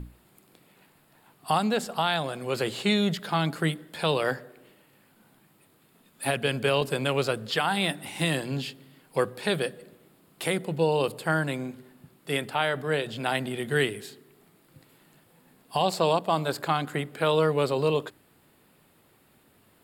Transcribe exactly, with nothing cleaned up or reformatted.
On this island was a huge concrete pillar had been built, and there was a giant hinge or pivot capable of turning the entire bridge ninety degrees. Also up on this concrete pillar was a little